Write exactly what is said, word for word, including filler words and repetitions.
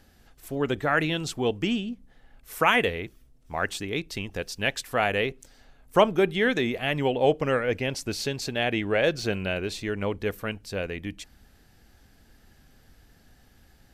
for the Guardians will be Friday, March the eighteenth. That's next Friday. From Goodyear, the annual opener against the Cincinnati Reds, and uh, this year no different. Uh, they do. Ch-